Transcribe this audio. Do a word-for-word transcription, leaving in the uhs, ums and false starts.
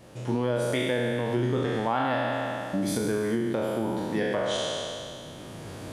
ponuja spet eno veliko tekmovanje. Mislim, da Utah Hood je pač